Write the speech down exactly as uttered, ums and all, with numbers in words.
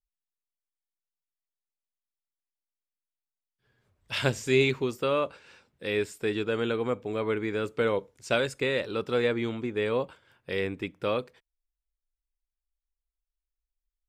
Así, justo, este, yo también luego me pongo a ver videos, pero ¿sabes qué? El otro día vi un video en TikTok